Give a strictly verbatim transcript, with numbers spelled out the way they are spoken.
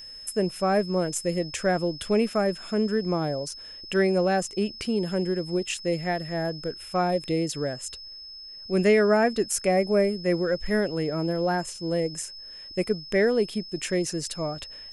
Than five months they had traveled twenty-five hundred miles, during the last eighteen hundred of which they had had but five days' rest. When they arrived at Skagway, they were apparently on their last legs. They could barely keep the traces taut,